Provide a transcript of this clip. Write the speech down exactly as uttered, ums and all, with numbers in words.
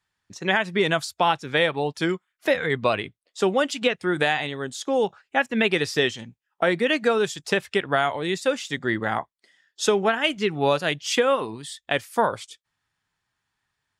And there has to be enough spots available to fit everybody. So once you get through that and you're in school, you have to make a decision. Are you going to go the certificate route or the associate degree route? So what I did was I chose at first